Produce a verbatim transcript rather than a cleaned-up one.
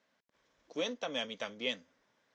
cuéntame a mí también.